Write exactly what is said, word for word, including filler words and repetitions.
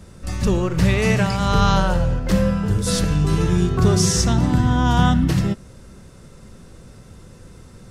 tornerà lo Spirito Santo.